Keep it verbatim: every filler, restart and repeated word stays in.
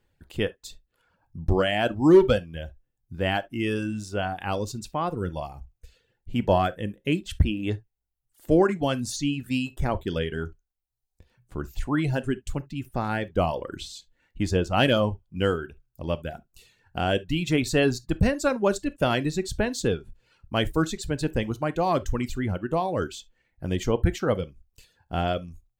kit. Brad Rubin, that is uh, Allison's father-in-law. He bought an H P forty-one C V calculator for three hundred twenty-five dollars. He says, I know, nerd. I love that. Uh, D J says, depends on what's defined as expensive. My first expensive thing was my dog, twenty-three hundred dollars. And they show a picture of him. Um,